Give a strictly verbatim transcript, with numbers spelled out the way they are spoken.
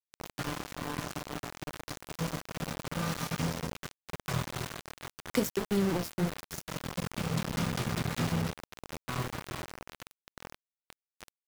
que estuvimos juntos.